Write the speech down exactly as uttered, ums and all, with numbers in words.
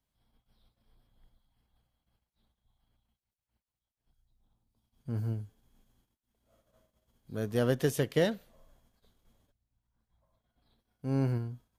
Ujú. ¿El diabetes de qué? Ujú.